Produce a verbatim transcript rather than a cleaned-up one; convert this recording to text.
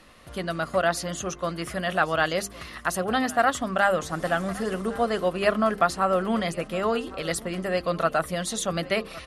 Haciendo mejoras en sus condiciones laborales, aseguran estar asombrados ante el anuncio del grupo de gobierno el pasado lunes de que hoy el expediente de contratación se somete